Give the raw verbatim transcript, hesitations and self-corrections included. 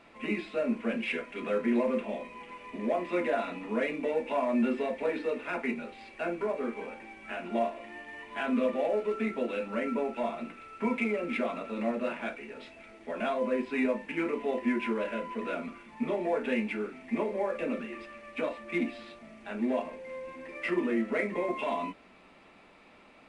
peace and friendship to their beloved home. Once again, Rainbow Pond is a place of happiness and brotherhood and love. And of all the people in Rainbow Pond, Pookie and Jonathan are the happiest, for now they see a beautiful future ahead for them. No more danger, no more enemies, just peace and love. Truly, Rainbow Pond